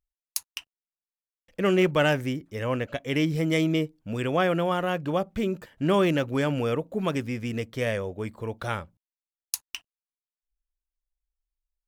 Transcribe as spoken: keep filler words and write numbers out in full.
Ĩno nĩ mbarathi ĩroneka ĩrĩ ihenya-inĩ, mwĩrĩ wayo nĩ wa rangi wa pink, no ĩna guoya mwerũ kuma gĩthithi-inĩ kĩayo gũikũrũka.